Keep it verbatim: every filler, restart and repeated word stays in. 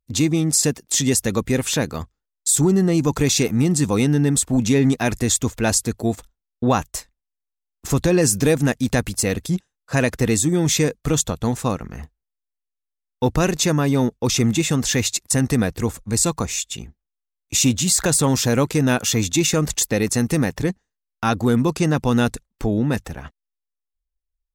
dziewięćset trzydziestego pierwszego, słynnej w okresie międzywojennym spółdzielni artystów plastyków Watt. Fotele z drewna i tapicerki charakteryzują się prostotą formy. Oparcia mają osiemdziesiąt sześć centymetrów wysokości. Siedziska są szerokie na sześćdziesiąt cztery centymetry, a głębokie na ponad pół metra.